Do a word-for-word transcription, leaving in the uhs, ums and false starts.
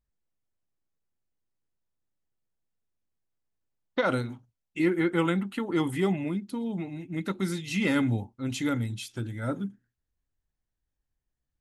Cara, eu, eu, eu lembro que eu, eu via muito, muita coisa de emo antigamente, tá ligado?